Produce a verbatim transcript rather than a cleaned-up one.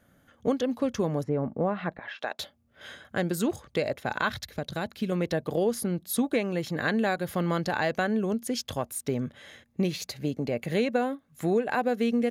und im Kulturmuseum Oaxaca-Stadt. Ein Besuch der etwa acht Quadratkilometer großen, zugänglichen Anlage von Monte Alban lohnt sich trotzdem. Nicht wegen der Gräber, wohl aber wegen der